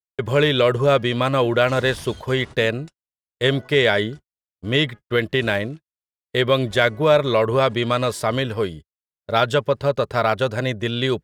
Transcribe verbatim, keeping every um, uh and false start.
ଏଭଳି ଲଢୁଆ ବିମାନ ଉଡ଼ାଣରେ Sukhoi ten, M K I, MiG twenty-nine ଏବଂ ଜାଗୁଆର୍ ଲଢୁଆ ବିମାନ ସାମିଲ ହୋଇ ରାଜପଥ ତଥା ରାଜଧାନୀ ଦିଲ୍ଲୀ